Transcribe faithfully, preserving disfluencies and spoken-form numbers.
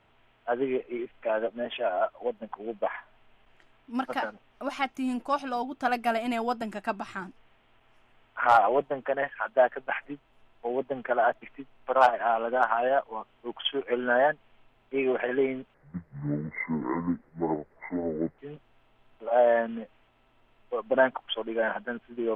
adiga iyo iskaaga meesha wadanka ugu bax marka waxaad tihiin koox loogu talagalay inay wadanka ka baxaan ha wadankana hadaa ka baxdid oo wadan kale aad tigtid faraay ah laga haya waa ku soo celinayaan iyaga waxay leeyihiin banaanka kusoo dhigayaan haddana sidii